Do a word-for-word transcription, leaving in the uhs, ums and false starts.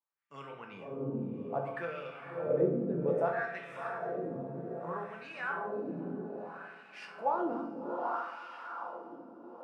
în România. Adică mediul de învățare adecvat în România, școala